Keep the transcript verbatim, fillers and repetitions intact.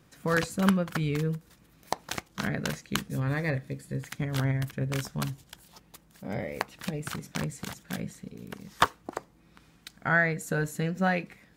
for some of you. All right, let's keep going. I got to fix this camera after this one. All right, Pisces, Pisces, Pisces. All right, so it seems like